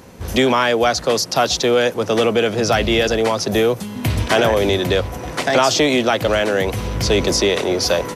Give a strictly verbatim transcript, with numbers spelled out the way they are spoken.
do my West Coast touch to it with a little bit of his ideas that he wants to do. I know what we need to do. Thanks. And I'll shoot you like a rendering so you can see it and you can say.